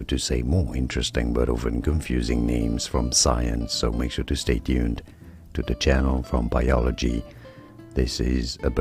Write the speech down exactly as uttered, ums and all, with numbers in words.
to say more interesting but often confusing names from science, so make sure to stay tuned to the channel from biology. This is a